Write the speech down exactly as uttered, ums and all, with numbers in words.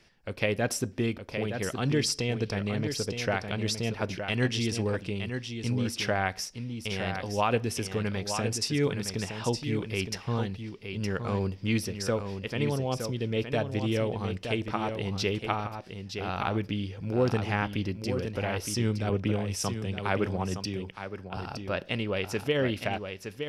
Okay, that's the big okay, point here. Understand the dynamics of a track. Understand how the energy is working in these tracks. And a lot of this is going to make sense to you, and it's going to help you a ton in your own music. So if anyone wants me to make that video on K-pop and J-pop, uh, I would be more than happy to do it. But I assume that would be only something I would want to do. Uh, but anyway, it's a very fat.